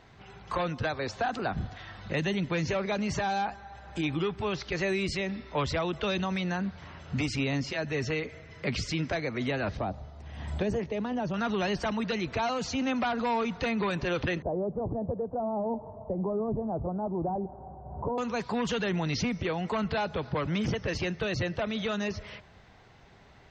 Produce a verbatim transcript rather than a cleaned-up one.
contrarrestarla. Es delincuencia organizada y grupos que se dicen o se autodenominan disidencias de esa extinta guerrilla de las FARC. Entonces el tema en la zona rural está muy delicado. Sin embargo, hoy tengo entre los treinta y ocho frentes de trabajo, tengo dos en la zona rural con recursos del municipio, un contrato por mil setecientos sesenta millones